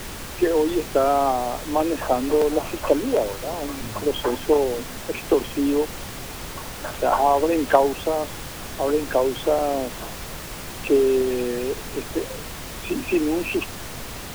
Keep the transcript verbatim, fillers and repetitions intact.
que hoy está manejando la Fiscalía, ¿verdad? Un proceso extorsivo. O sea, abren causas, abren causas que este, sin, sin un